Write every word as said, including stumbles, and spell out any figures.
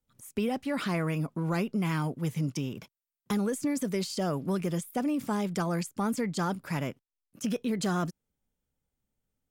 Speed up your hiring right now with Indeed. And listeners of this show will get a seventy-five dollars sponsored job credit to get your jobs